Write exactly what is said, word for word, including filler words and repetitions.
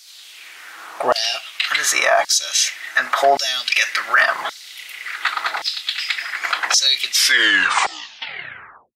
Grab on the Z-axis and pull down to get the rim. So you can see